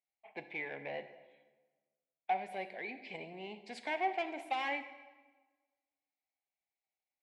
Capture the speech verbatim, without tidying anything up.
The pyramid. I was like, "Are you kidding me? Just grab 'em from the side."